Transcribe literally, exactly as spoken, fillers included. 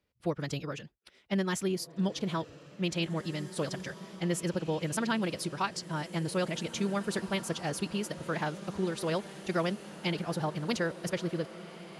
for preventing erosion. And then lastly, mulch can help maintain a more even soil temperature. And this is applicable in the summertime when it gets super hot uh, and the soil can actually get too warm for certain plants, such as sweet peas that prefer to have a cooler soil to grow in. And it can also help in the winter, especially if you live